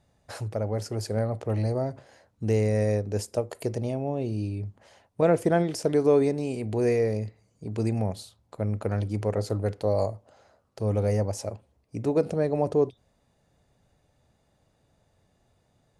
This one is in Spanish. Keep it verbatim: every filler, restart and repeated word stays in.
para poder solucionar unos problemas de, de stock que teníamos y bueno, al final salió todo bien y, y pude y pudimos con, con el equipo resolver todo, todo lo que haya pasado. Y tú cuéntame cómo estuvo.